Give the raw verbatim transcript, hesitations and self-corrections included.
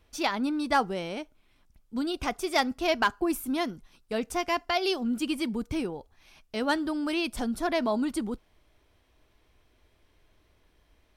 시 아닙니다. 왜? 문이 닫히지 않게 막고 있으면 열차가 빨리 움직이지 못해요. 애완동물이 전철에 머물지 못